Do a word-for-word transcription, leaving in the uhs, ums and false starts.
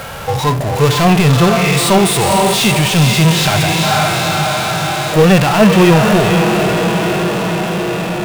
和谷歌商店中搜索戏剧圣经下载。国内的安卓用户